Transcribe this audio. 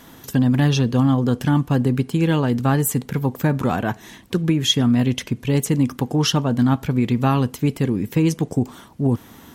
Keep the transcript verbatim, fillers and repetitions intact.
mreže Donalda Trumpa debitirala je dvadeset prvog februara, dok bivši američki predsjednik pokušava da napravi rivale Twitteru i Facebooku u